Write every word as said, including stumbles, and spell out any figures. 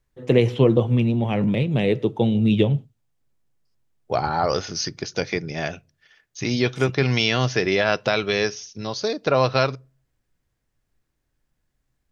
tres sueldos mínimos al mes, me tú con un millón. Wow, eso sí que está genial. Sí, yo creo que el mío sería tal vez, no sé, trabajar